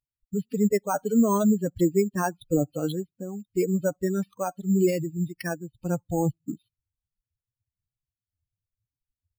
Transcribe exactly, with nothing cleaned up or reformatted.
Dos trinta e quatro nomes apresentados pela atual gestão, temos apenas quatro mulheres indicadas para postos